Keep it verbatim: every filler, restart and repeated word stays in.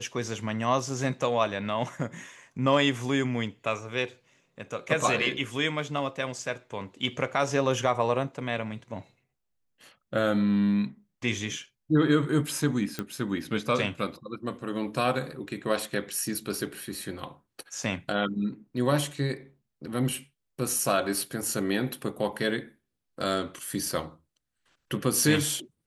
coisas manhosas, então olha, não, não evoluiu muito, estás a ver? Então, quer Opa, dizer, evoluiu, mas não até um certo ponto. E por acaso ele a jogar Valorant também era muito bom. hum, Diz, diz. eu, eu- eu percebo isso, eu percebo isso, mas tá, Sim, pronto, estavas-me a perguntar o que é que eu acho que é preciso para ser profissional. sim, Hum, eu acho que vamos passar esse pensamento para qualquer ah, profissão. Tu para sim, seres